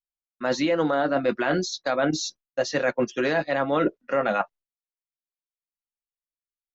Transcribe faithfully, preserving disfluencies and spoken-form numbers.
Masia anomenada també Plans, que abans de ser reconstruïda era molt rònega.